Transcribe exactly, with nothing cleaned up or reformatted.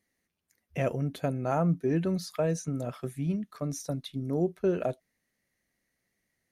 Er unternahm Bildungsreisen nach Wien, Konstantinopel, Athen